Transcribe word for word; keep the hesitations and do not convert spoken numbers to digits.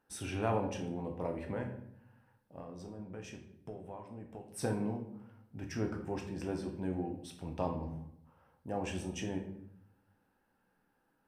Съжалявам, че не го направихме. За мен беше по-важно и по-ценно да чуя какво ще излезе от него спонтанно. Нямаше значение